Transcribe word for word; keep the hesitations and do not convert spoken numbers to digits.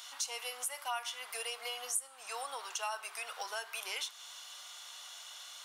Çevrenize karşı görevlerinizin yoğun olacağı bir gün olabilir.